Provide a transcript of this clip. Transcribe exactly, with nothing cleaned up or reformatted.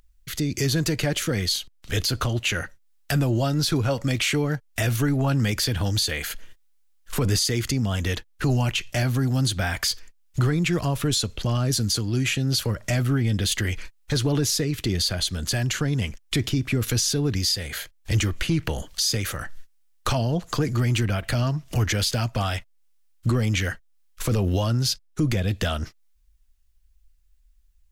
Safety isn't a catchphrase, it's a culture. And the ones who help make sure everyone makes it home safe. For the safety-minded who watch everyone's backs, Grainger offers supplies and solutions for every industry, as well as safety assessments and training to keep your facilities safe and your people safer. Call, click Grainger dot com, or just stop by. Grainger, for the ones who get it done.